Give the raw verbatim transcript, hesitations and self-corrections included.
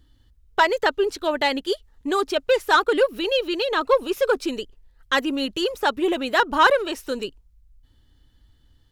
పని తప్పించుకోవటానికి నువ్వు చెప్పే సాకులు విని విని నాకు విసుగొచ్చింది, అది మీ టీం సభ్యుల మీద భారం వేస్తుంది.